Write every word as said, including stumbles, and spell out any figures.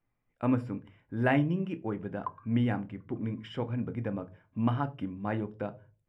ꯑꯃꯁꯨꯡ ꯂꯥꯏꯅꯤꯡꯒꯤ ꯑꯣꯏꯕꯗ ꯃꯤꯌꯥꯝꯒꯤ ꯄꯨꯛꯅꯤꯡ ꯁꯣꯛꯍꯟꯕꯒꯤꯗꯃꯛ ꯃꯍꯥꯛꯀꯤ ꯃꯥꯌꯣꯛꯇ